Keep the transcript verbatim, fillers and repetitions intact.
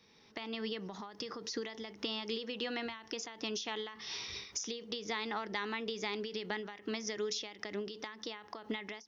पहने हुए बहुत ही खूबसूरत लगते हैं। अगली वीडियो में मैं आपके साथ इंशाल्लाह स्लीव डिज़ाइन और दामन डिज़ाइन भी रिबन वर्क में ज़रूर शेयर करूंगी, ताकि आपको अपना ड्रेस